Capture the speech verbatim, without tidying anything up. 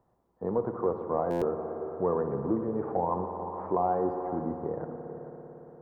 A motocross rider wearing a blue uniform flies through the air.